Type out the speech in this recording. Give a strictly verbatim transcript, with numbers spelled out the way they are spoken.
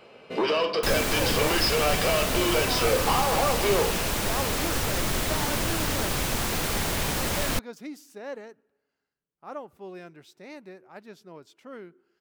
Without the captain's permission, I can't do that, sir. I'll help you. Because he said it. I don't fully understand it. I just know it's true.